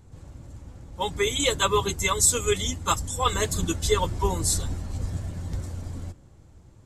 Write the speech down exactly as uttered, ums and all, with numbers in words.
Pompéi a d'abord été enseveli par trois mètres de pierres ponces.